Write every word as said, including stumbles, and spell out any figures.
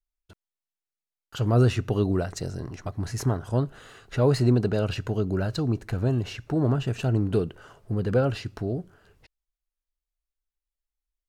עכשיו, מה זה שיפור רגולציה? זה נשמע כמו סיסמה, נכון? כשה-או אי סי די מדבר על שיפור רגולציה, הוא מתכוון לשיפור ממש שאפשר למדוד. הוא מדבר על שיפור